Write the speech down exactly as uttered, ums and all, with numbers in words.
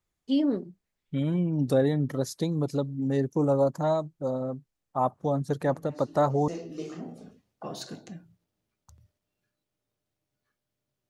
क्यों? हम्म very interesting. मतलब मेरे को लगा था अ, आपको आंसर क्या पता पता हो। से लिख लो, फिर पॉज करते हैं।